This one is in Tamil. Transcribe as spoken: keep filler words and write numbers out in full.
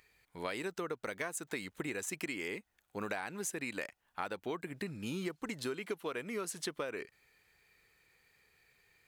வைரத்தோட பிரகாசத்தை இப்படி ரசிக்கிறியே, உன்னோட ஆனிவர்சரியில அத போட்டுக்கிட்டு நீ எப்படி ஜொலிக்க போறன்னு யோசிச்சு பாரு.